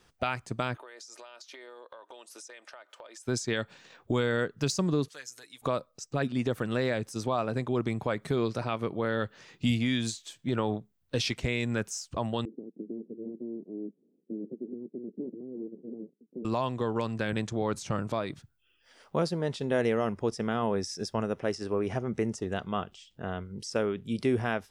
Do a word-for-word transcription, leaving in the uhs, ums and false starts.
back-to-back races last year or going to the same track twice this year, where there's some of those places that you've got slightly different layouts as well. I think it would have been quite cool to have it where you used, you know, a chicane that's on one longer run down in towards turn five. Well, as we mentioned earlier on, Portimao is, is one of the places where we haven't been to that much. Um, so you do have